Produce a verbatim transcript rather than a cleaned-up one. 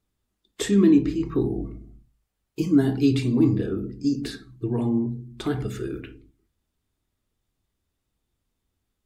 too many people in that eating window eat the wrong type of food.